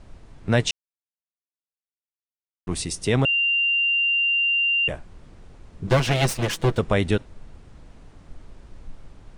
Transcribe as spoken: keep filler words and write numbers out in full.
Начать системы. Даже если что-то пойдет